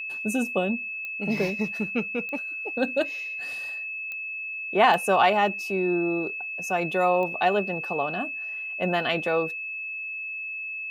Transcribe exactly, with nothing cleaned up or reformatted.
This is fun. Okay. Yeah, so I had to, so I drove, I lived in Kelowna, and then I drove